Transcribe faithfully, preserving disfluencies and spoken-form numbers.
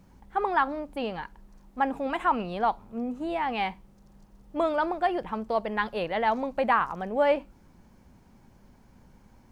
ถ้ามึงรักมึงจริงอ่ะมันคงไม่ทำอย่างนี้หรอกมันเหี้ยไงมึงแล้วมึงก็หยุดทำตัวเป็นนางเอกได้แล้วมึงไปด่ามันเว้ย